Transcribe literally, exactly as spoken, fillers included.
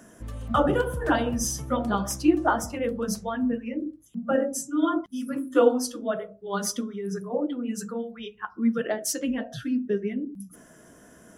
A bit of a rise from last year. Last year it was one million, but it's not even close to what it was two years ago. Two years ago, we we were at sitting at three billion.